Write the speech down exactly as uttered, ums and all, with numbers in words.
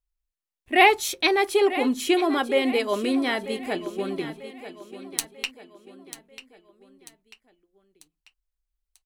Rech en achiel kuom chiemo ma bende omi nyadhi Kaluondi.